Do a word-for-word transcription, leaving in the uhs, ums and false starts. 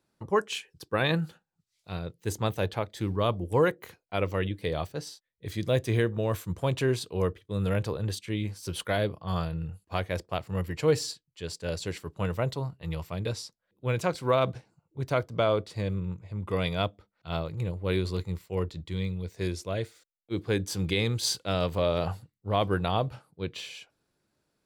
Porch. It's Brian. Uh, this month I talked to Rob Warwick out of our U K office. If you'd like to hear more from Pointers or people in the rental industry, subscribe on podcast platform of your choice. Just uh, search for Point of Rental and you'll find us. When I talked to Rob, we talked about him him growing up, uh, you know, what he was looking forward to doing with his life. We played some games of uh, Rob or Knob, which